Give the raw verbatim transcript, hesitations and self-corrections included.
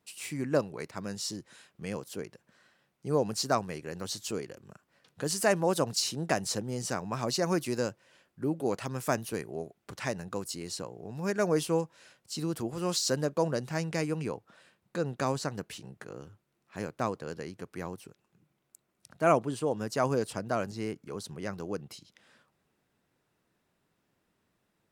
去认为他们是没有罪的，因为我们知道每个人都是罪人嘛。可是在某种情感层面上，我们好像会觉得如果他们犯罪，我不太能够接受。我们会认为说基督徒或者说神的工人，他应该拥有更高尚的品格还有道德的一个标准。当然我不是说我们的教会的传道人这些有什么样的问题，